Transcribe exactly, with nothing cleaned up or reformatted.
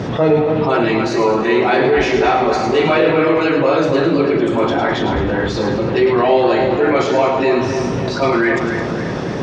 Hunting. Hunting, so they, I'm pretty sure that was, they might have went over there and buzzed, it didn't look like there's much action right there, so but they were all like pretty much locked in, coming right through.